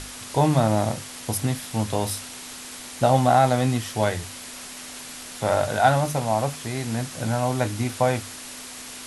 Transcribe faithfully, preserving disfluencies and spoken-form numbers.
كوم انا تصنيف متوسط. لا هم اعلى مني شويه. فانا مثلا ما اعرفش ايه ان انت ان انا اقول لك دي خمسة